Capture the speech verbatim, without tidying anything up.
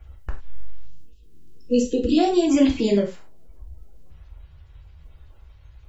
Выступление дельфинов.